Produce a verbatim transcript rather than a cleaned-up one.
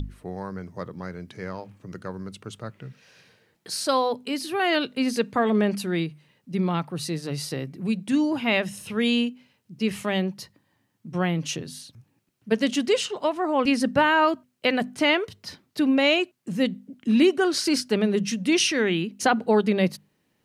reform and what it might entail from the government's perspective? So Israel is a parliamentary democracy, as I said. We do have three different branches. But the judicial overhaul is about an attempt to make the legal system and the judiciary subordinate